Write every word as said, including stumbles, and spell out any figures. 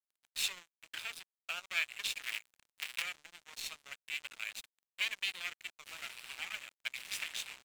So because of all that history, God really was somewhat demonized. And it made a lot of people want to deny him. I mean, these things